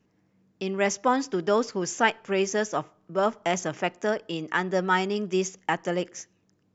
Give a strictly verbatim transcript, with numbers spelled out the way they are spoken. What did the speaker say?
in response to those who cite praises of birth as a factor in undermining these athletes